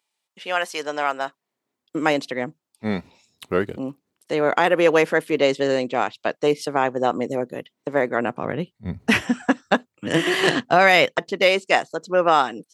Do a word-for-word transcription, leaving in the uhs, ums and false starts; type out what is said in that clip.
If you want to see them, they're on the my Instagram. Mm, very good. Mm. They were. I had to be away for a few days visiting Josh, but they survived without me. They were good. They're very grown up already. Mm. All right. Today's guest. Let's move on.